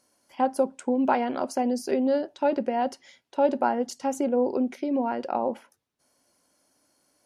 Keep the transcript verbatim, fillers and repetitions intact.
Herzogtum Bayern auf seine Söhne Theudebert, Theudebald, Tassilo und Grimoald auf.